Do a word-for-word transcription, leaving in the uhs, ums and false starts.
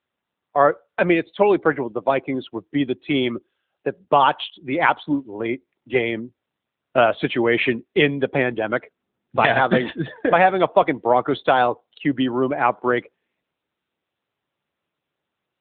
are, I mean, it's totally predictable. The Vikings would be the team that botched the absolute late game uh, situation in the pandemic by yeah. having by having a fucking Bronco style Q B room outbreak